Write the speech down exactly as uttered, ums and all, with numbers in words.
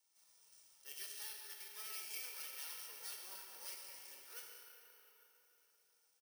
They just happen to be right here right now, so right along the right hand drift.